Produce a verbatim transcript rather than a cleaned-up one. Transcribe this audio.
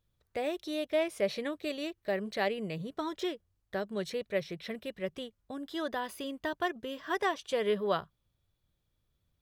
तय किए गए सेशनों के लिए कर्मचारी नहीं पहुँचे तब मुझे प्रशिक्षण के प्रति उनकी उदासीनता पर बेहद आश्चर्य हुआ।